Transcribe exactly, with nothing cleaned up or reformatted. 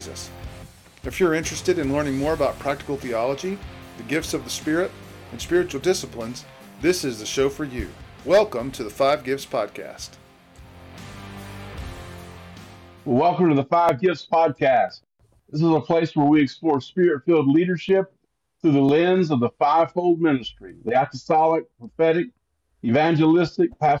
Jesus. If you're interested in learning more about practical theology, the gifts of the Spirit, and spiritual disciplines, this is the show for you. Welcome to the Five Gifts Podcast. Welcome to the Five Gifts Podcast. This is a place where we explore Spirit-filled leadership through the lens of the fivefold ministry, the apostolic, prophetic, evangelistic, pastoral,